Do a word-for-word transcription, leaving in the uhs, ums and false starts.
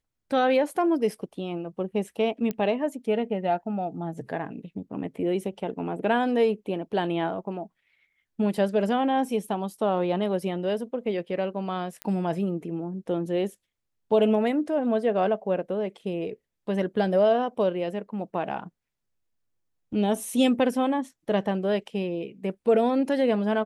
Todavía estamos discutiendo, porque es que mi pareja sí quiere que sea como más grande. Mi prometido dice que algo más grande y tiene planeado como muchas personas y estamos todavía negociando eso porque yo quiero algo más, como más íntimo. Entonces, por el momento hemos llegado al acuerdo de que pues el plan de boda podría ser como para unas cien personas, tratando de que de pronto lleguemos a un